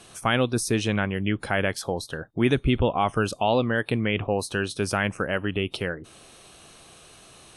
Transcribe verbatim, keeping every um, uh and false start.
Final decision on your new Kydex holster. We the People offers all American-made holsters designed for everyday carry.